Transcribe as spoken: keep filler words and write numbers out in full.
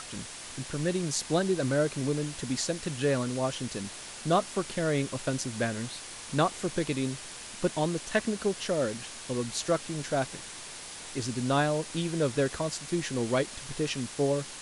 in permitting splendid American women to be sent to jail in Washington, not for carrying offensive banners, not for picketing, but on the technical charge of obstructing traffic, is a denial even of their constitutional right to petition for